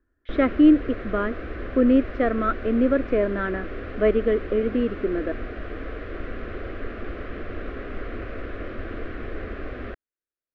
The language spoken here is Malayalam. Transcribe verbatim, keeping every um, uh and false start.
ഷഹീൻ ഇക്ബാൽ, പുനീത് ശർമ്മ എന്നിവർ ചേർന്നാണ് വരികൾ എഴുതിയിരിക്കുന്നത്.